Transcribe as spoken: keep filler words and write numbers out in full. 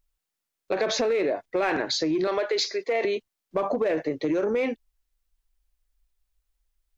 La capçalera, plana, seguint el mateix criteri, va coberta interiorment